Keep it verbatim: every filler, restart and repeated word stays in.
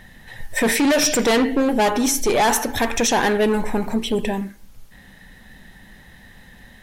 Für viele Studenten war dies die erste praktische Anwendung von Computern.